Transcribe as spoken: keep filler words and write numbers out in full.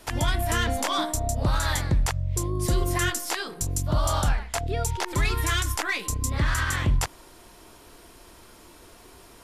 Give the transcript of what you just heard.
One times one, one. Two times two, four. Three times three, nine.